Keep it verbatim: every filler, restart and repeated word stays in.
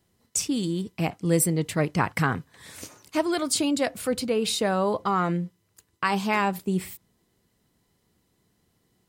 T at liz in detroit dot com. Have a little change up for today's show. Um, I have the